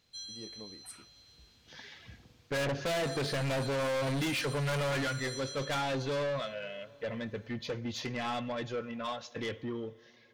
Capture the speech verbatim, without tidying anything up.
di Dirk Nowitzki. Perfetto, sei andato liscio come l'olio anche in questo caso, eh, chiaramente più ci avviciniamo ai giorni nostri e più